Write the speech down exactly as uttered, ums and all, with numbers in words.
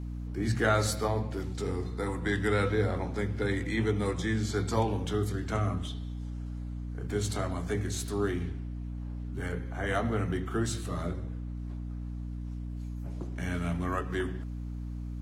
These guys thought that uh, that would be a good idea. I don't think they, even though Jesus had told them two or three times, at this time, I think it's three, that, hey, I'm going to be crucified and I'm going to be